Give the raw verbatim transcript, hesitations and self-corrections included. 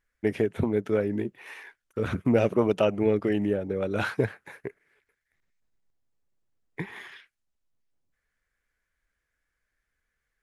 अपने खेतों में तो आई नहीं, तो मैं आपको बता दूंगा, कोई नहीं आने वाला।